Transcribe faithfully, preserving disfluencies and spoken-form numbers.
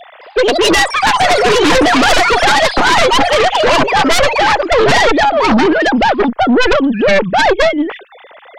Biden!